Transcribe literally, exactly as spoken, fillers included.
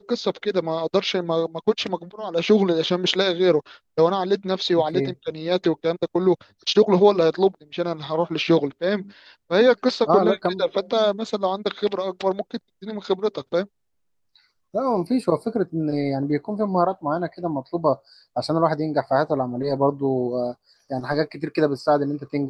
قصه بكده، ما اقدرش، ما, ما كنتش مجبور على شغل عشان مش لاقي غيره. لو انا عليت نفسي وعليت اوكي. امكانياتي والكلام ده كله، الشغل هو اللي هيطلبني مش انا اللي هروح للشغل، فاهم؟ فهي القصه اه كلها لا كم. كده. فانت مثلا لو عندك خبره اكبر ممكن تديني من خبرتك، فاهم؟ لا هو مفيش، هو فكرة إن يعني بيكون في مهارات معينة كده مطلوبة عشان الواحد ينجح في حياته العملية برضو. آه، يعني حاجات كتير كده بتساعد إن أنت تنجح.